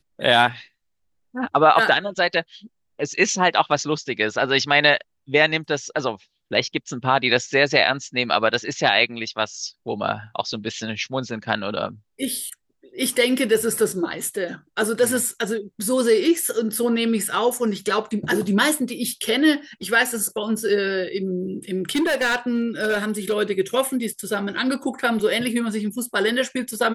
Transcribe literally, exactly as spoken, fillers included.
Ja, aber auf der Ja, anderen Seite, es ist halt auch was Lustiges. Also ich meine, wer nimmt das, also vielleicht gibt's ein paar, die das sehr, sehr ernst nehmen, aber das ist ja eigentlich was, wo man auch so ein bisschen schmunzeln kann oder ich, ich denke, das ist das meiste. Also das hm, ist, also so sehe ich es und so nehme ich es auf. Und ich glaube, die, also die meisten, die ich kenne, ich weiß, dass es bei uns äh, im, im Kindergarten äh, haben sich Leute getroffen, die es zusammen angeguckt haben, so ähnlich wie man sich im Fußball-Länderspiel zusammen